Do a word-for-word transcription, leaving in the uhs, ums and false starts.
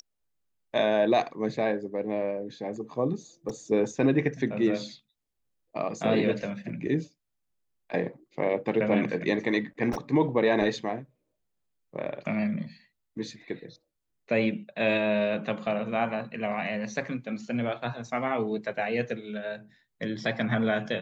آه لا مش عايزب، انا مش عايزب خالص، بس السنه دي كانت في هزار. الجيش. اه السنه دي ايوه كانت تمام في فهمت. الجيش. ايوه فاضطريت تمام أن- يعني فهمت. كان كان كنت مجبر يعني اعيش معاه. تمام ماشي. مشيت كده. طيب آه طب خلاص، لا لا لو يعني السكن انت مستني بقى في اخر سبعة وتداعيات ال- السكن، هل هت-